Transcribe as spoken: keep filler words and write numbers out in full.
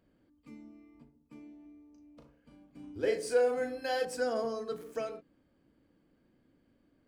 Late summer nights on the front